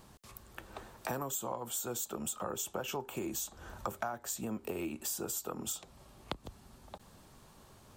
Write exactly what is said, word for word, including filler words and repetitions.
Anosov systems are a special case of axiom A systems.